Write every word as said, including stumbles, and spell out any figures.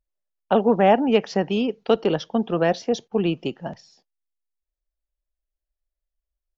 El govern hi accedí tot i les controvèrsies polítiques.